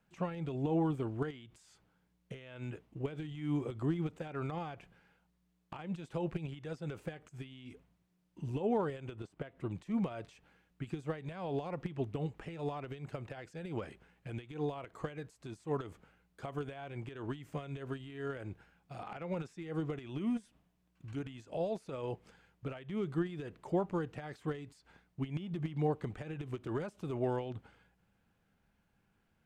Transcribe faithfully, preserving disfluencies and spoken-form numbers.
trying to lower the rates, and whether you agree with that or not, I'm just hoping he doesn't affect the lower end of the spectrum too much, because right now a lot of people don't pay a lot of income tax anyway, and they get a lot of credits to sort of cover that and get a refund every year. And uh, I don't want to see everybody lose goodies also, but I do agree that corporate tax rates, we need to be more competitive with the rest of the world.